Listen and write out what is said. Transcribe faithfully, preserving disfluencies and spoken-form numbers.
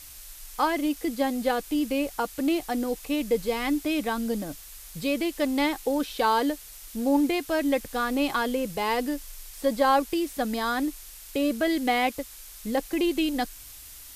हर इक जनजाति दे अपने अनोखे डजैन ते रंग न जेह्दे कन्नै ओह् शाल, मूंढे पर लटकाने आह्‌ले बैग, सजावटी समेआन, टेबल मैट, लकड़ी दी नक्